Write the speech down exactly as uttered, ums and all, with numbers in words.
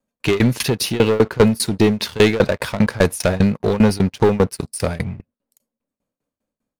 Geimpfte Tiere können zudem Träger der Krankheit sein, ohne Symptome zu zeigen.